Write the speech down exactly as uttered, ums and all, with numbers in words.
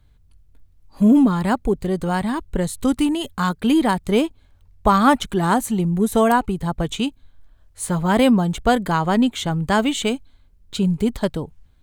હું મારા પુત્ર દ્વારા પ્રસ્તુતિની આગલી રાત્રે પાંચ ગ્લાસ લીંબુ સોડા પીધા પછી સવારે મંચ પર ગાવાની ક્ષમતા વિશે ચિંતિત હતો.